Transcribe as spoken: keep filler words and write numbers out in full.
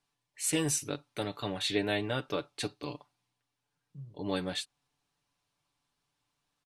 センスだったのかもしれないなとはちょっと思いました。